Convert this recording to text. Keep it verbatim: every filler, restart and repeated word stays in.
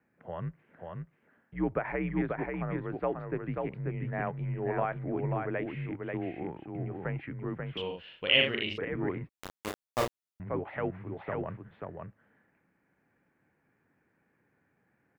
on, on. Your behaviours, what kind of results they're getting you now in your life or in your relationship or in your friendship groups or whatever it is, whatever it is, your health and so on, and so on.